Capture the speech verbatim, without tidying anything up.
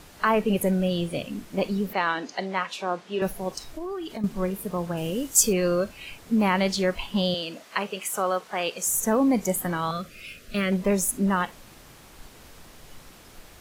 I think it's amazing that you found a natural, beautiful, totally embraceable way to manage your pain. I think solo play is so medicinal, and there's not